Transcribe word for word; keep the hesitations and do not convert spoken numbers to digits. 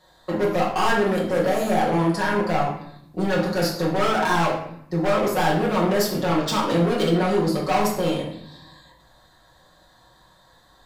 With the argument that they had a long time ago, you know, because the word out, the word was out, you don't mess with Donald Trump, and we didn't know he was a ghost then.